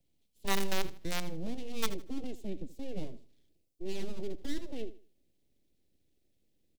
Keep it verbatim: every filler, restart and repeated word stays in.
So there are many ways to do this so you can see this. Now, what we're probably